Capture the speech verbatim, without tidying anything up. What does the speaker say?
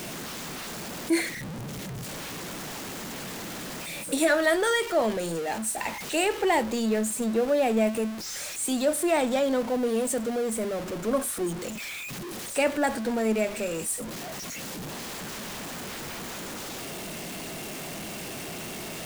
Y hablando de comida, o sea, ¿qué platillo? Si yo voy allá, que si yo fui allá y no comí eso, tú me dices, no, pues tú no fuiste. ¿Qué plato tú me dirías que es eso?